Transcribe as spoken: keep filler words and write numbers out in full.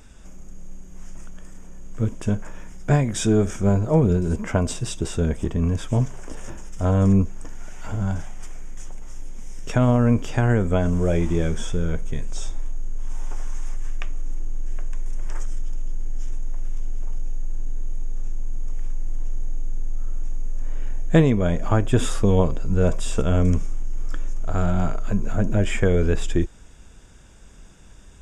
But uh, bags of uh, oh, there's a transistor circuit in this one. Um, uh, car and caravan radio circuits. Anyway, I just thought that um, uh, I'd, I'd show this to you.